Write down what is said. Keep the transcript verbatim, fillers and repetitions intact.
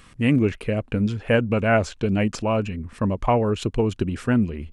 The English captains had but asked a night's lodging from a power supposed to be friendly,